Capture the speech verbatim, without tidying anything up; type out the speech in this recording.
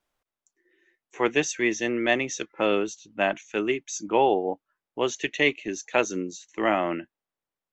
For this reason, many supposed that Philippe's goal was to take his cousin's throne.